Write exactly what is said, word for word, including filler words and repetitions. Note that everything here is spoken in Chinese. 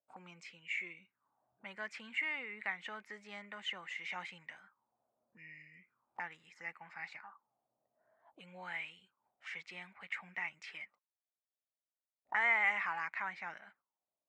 负面情绪。每个情绪与感受之间都是有时效性的。嗯，到底是在攻啥小？因为时间会冲淡一切。哎哎哎，好啦，开玩笑的。